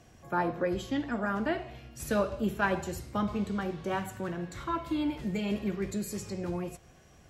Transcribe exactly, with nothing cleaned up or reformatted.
vibration around it. So if I just bump into my desk when I'm talking, then it reduces the noise.